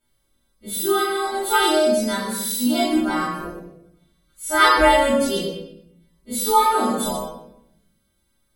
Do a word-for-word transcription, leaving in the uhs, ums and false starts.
Nsuo no mfa yɛ gyina nsusuiɛ bi baako. Saa berɛ no deɛ, nsuo no ntɔ.